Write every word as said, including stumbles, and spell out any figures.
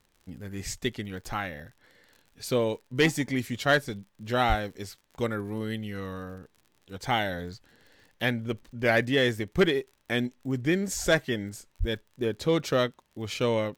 that they stick in your tire. So basically, if you try to drive, it's gonna ruin your your tires. And the the idea is they put it, and within seconds, that their tow truck will show up